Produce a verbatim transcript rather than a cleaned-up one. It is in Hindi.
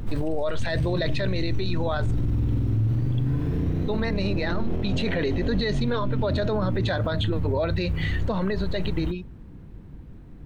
कि वो, और शायद वो लेक्चर मेरे पे ही हो आज, तो मैं नहीं गया, हम पीछे खड़े थे। तो जैसे ही मैं वहाँ पे पहुँचा तो वहाँ पे चार पांच लोग और थे, तो हमने सोचा कि डेली